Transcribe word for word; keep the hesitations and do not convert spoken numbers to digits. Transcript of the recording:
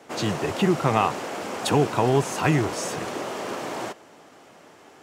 できるかが釣果を左右する。